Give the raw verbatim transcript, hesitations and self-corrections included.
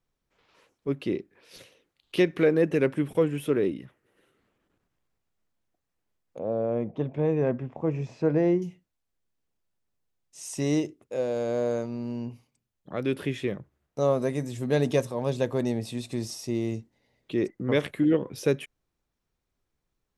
Ok. Quelle planète est la plus proche du Soleil? Euh, quelle planète est la plus proche du Soleil? C'est... euh, Arrête de tricher, hein. Non, t'inquiète, je veux bien les quatre. En vrai, je la connais, mais c'est juste que c'est... Ok. Mercure, Saturne.